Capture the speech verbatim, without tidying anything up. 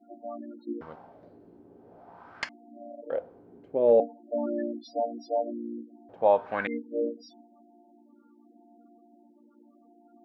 We're at twelve point seven seven, twelve point eight volts.